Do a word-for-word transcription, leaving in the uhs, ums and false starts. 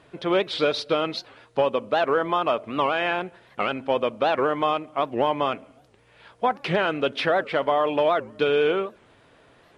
to existence for the betterment of man and for the betterment of woman. What can the church of our Lord do?